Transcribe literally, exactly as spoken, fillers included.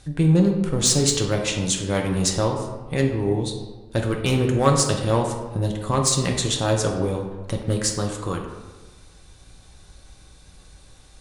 There'd be many precise directions regarding his health and rules that would aim at once at health and that constant exercise of will that makes life good.